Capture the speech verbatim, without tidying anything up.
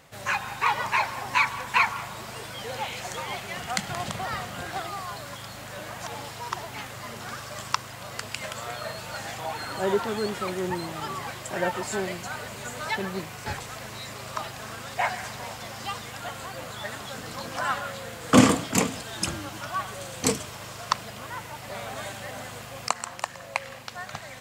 Elle est pas bonne sur le elle a fait son quel but.